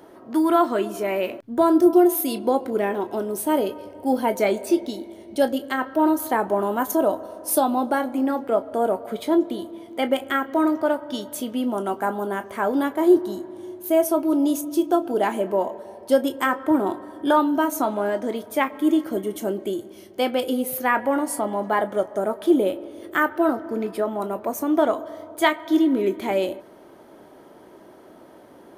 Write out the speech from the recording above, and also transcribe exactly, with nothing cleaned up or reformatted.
दूर हो जाए। बंधुगण शिव पुराण अनुसारे कुहाଯାଇଛି कि जदि आपण श्रावण मासर सोमवार दिन व्रत रखुछंती तेबे आपणकर किछि भी मनोकामना थाउ ना काहीकि से सबु निश्चित पूरा हेबो। जदि आपण लंबा समय धरी चाकिरी खोजुछंती तेबे एही श्रावण सोमवार व्रत रखिले आपण को निज मन पसंदर चाकिरी मिली थाए।